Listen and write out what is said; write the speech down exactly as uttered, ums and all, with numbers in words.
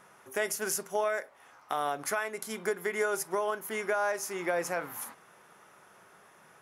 Thanks for the support. I'm trying to keep good videos rolling for you guys, so you guys have